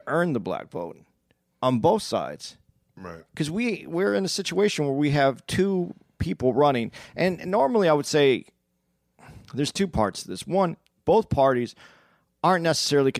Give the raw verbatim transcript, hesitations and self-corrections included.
earn the black vote on both sides. Right. Because we, we're in a situation where we have two people running. And normally I would say there's two parts to this. One, both parties aren't necessarily